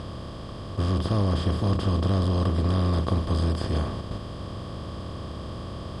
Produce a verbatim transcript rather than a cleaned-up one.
Rzucała się w oczy od razu oryginalna kompozycja.